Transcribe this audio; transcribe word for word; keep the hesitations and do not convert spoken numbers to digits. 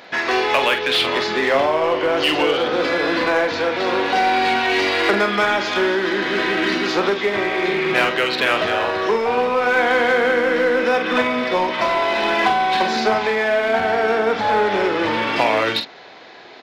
I like this song. It's the Augusta you would. National and the masters of the game. Now it goes downhill. Who'll wear that green coat on Sunday afternoon? Pars.